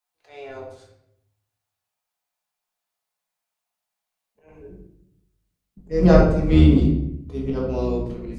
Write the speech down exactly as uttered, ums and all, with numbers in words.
Em euros. Uhum. Teve, teve, teve alguma outra vez